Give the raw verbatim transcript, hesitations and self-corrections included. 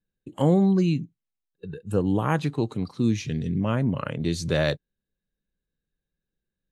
The only the logical conclusion in my mind is that